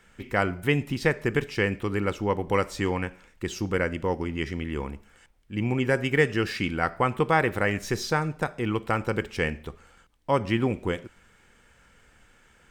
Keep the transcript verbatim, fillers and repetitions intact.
circa il ventisette per cento della sua popolazione, che supera di poco i dieci milioni. L'immunità di gregge oscilla a quanto pare fra il sessanta e l'ottanta per cento. Oggi dunque